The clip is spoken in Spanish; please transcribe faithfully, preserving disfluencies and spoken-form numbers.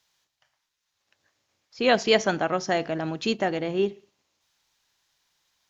Sí o sí a Santa Rosa de Calamuchita querés ir.